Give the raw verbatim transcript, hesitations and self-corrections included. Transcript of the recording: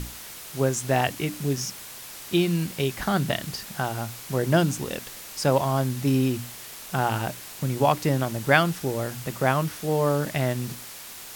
was that it was in a convent uh, where nuns lived. So on the uh, when you walked in on the ground floor, the ground floor and